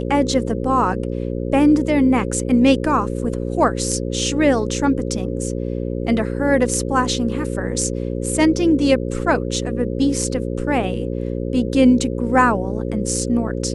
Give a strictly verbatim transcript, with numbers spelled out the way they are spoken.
edge of the bog, bend their necks and make off with hoarse, shrill trumpetings, and a herd of splashing heifers, scenting the approach of a beast of prey, begin to growl and snort.